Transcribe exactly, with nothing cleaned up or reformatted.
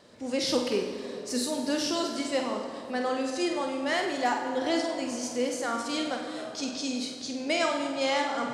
pouvait choquer. Ce sont deux choses différentes. Maintenant, le film en lui-même, il a une raison d'exister. C'est un film qui, qui, qui met en lumière un